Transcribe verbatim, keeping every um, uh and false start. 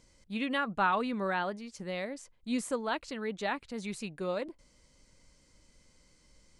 You do not bow your morality to theirs. You select and reject as you see good.